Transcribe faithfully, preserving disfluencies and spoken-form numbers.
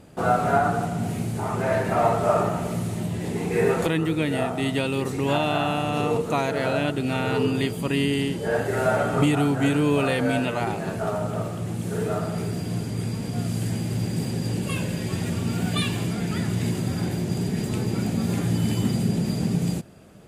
Keren juga ya di jalur dua K R L-nya dengan livery biru-biru Le Mineral.